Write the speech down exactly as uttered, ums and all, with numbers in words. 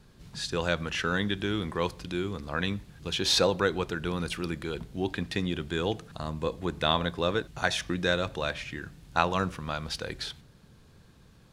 Still have maturing to do and growth to do and learning. Let's just celebrate what they're doing that's really good. We'll continue to build, um, but with Dominic Lovett, I screwed that up last year. I learned from my mistakes.